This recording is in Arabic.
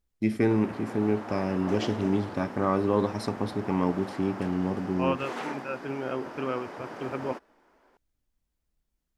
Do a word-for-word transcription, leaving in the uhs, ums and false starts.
في فيلم في فيلم بتاع الباشا تلميذ بتاع كريم عبد العزيز برضه حسن حسني كان موجود فيه، كان اه برضه. ده فيلم ده فيلم أوي حلو أوي بصراحة، كنت بحبه أكتر.